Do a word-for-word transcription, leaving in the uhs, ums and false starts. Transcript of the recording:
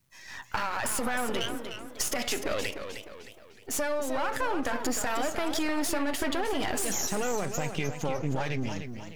uh, surrounding statue building. So welcome, Doctor Sala. Thank you so much for joining us. Yes, hello, and thank you for inviting me.